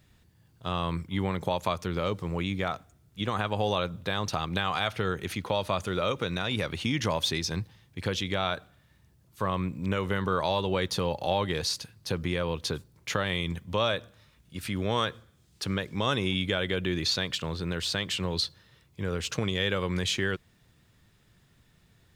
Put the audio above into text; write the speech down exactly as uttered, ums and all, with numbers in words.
um, you want to qualify through the Open. Well, you got you don't have a whole lot of downtime. Now, after if you qualify through the Open, now you have a huge off season because you got from November all the way till August to be able to train. But if you want to make money, you got to go do these sanctionals, and there's sanctionals. You know, there's twenty-eight of them this year.